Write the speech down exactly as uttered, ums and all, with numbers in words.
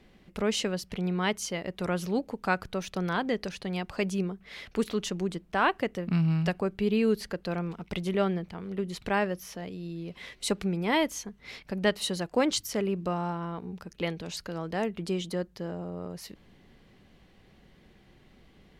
проще воспринимать эту разлуку как то, что надо, и то, что необходимо. Пусть лучше будет так, это угу. такой период, с которым определенно там люди справятся, и все поменяется. Когда-то все закончится, либо, как Лен тоже сказал, да, людей ждет э,